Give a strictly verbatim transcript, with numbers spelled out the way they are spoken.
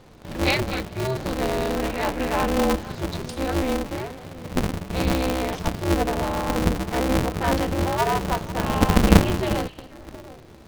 e poi chiuso che riapriranno successivamente e appunto dalla portata di Mora passa